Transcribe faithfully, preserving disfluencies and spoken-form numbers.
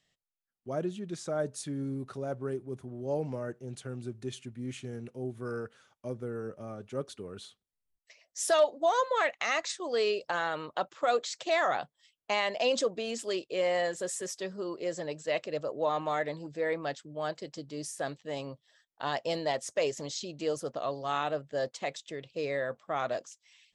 Why did you decide to collaborate with Walmart in terms of distribution over other uh, drugstores? So Walmart actually um, approached Cara, and Angel Beasley is a sister who is an executive at Walmart and who very much wanted to do something uh, in that space. I mean, she deals with a lot of the textured hair products.